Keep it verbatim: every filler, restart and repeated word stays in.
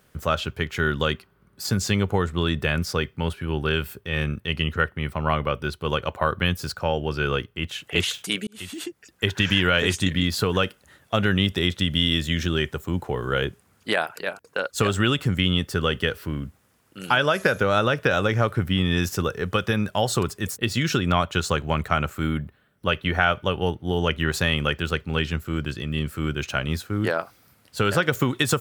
flash a picture, like since Singapore is really dense, like most people live in, again, correct me if I'm wrong about this, but like apartments is called, was it like H H D B? H D B, right? H D B. So like underneath the H D B is usually like the food court, right? Yeah, yeah. The, so yeah. It's really convenient to like get food. Mm. I like that though. I like that. I like how convenient it is to like, but then also it's it's it's usually not just like one kind of food. Like you have like well, like you were saying, like there's like Malaysian food, there's Indian food, there's Chinese food. Yeah. So it's yeah. like a food. It's a